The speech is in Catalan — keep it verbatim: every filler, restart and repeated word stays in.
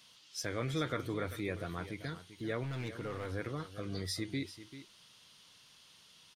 Segons la cartografia temàtica, hi ha una microreserva al municipi.